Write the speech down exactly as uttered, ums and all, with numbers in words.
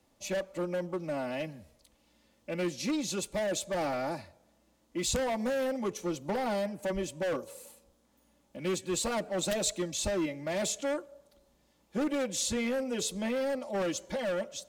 Chapter number nine. And as Jesus passed by, he saw a man which was blind from his birth. And his disciples asked him, saying, Master, who did sin, this man or his parents,